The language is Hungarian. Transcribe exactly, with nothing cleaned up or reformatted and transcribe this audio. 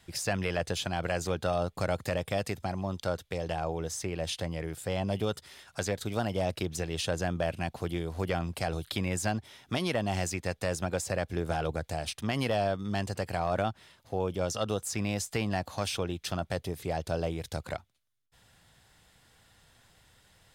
szemléletesen ábrázolta a karaktereket. Itt már mondtad például széles tenyerű fejennagyot, azért úgy van egy elképzelése az embernek, hogy ő hogyan kell, hogy kinézzen. Mennyire nehezítette ez meg a szereplőválogatást? Mennyire mentetek rá arra, hogy az adott színész tényleg hasonlítson a Petőfi által leírtakra?